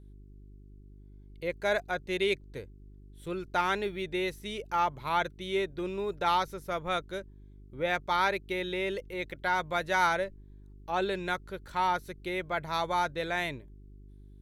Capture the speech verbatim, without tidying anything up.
एकर अतिरिक्त, सुल्तान विदेशी आ भारतीय दुनू दाससभक व्यापार के लेल एकटा बजार, अल नख्खास के बढ़ावा देलनि।